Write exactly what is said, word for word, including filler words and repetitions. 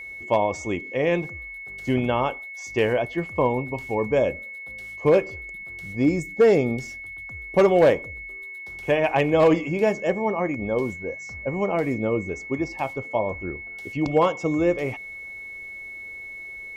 fall asleep. And do not stare at your phone before bed. Put these things, put them away. Okay, I know you guys, everyone already knows this. Everyone already knows this. We just have to follow through. If you want to live a